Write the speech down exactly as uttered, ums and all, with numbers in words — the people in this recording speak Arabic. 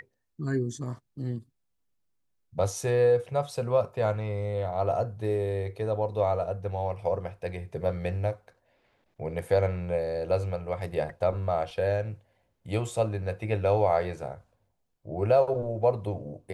ايوه صح. مم. بس في نفس الوقت يعني على قد كده برضو، على قد ما هو الحوار محتاج اهتمام منك، وان فعلا لازم الواحد يهتم عشان يوصل للنتيجة اللي هو عايزها. ولو برضو